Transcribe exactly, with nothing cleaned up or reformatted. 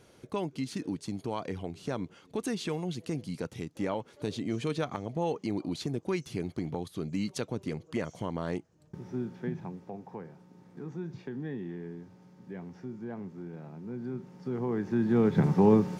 讲其实有真大的风险，国际上拢是建议甲提调，但是杨小姐翁某因为有新的过程并不顺利，才决定拼看卖。就是非常崩溃啊！就是前面也两次这样子啊，那就最后一次就想说